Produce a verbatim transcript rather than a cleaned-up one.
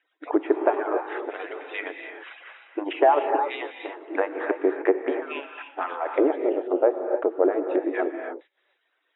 куча люди, несчастные, для них это копить. А, конечно же, фантастика позволяет тебе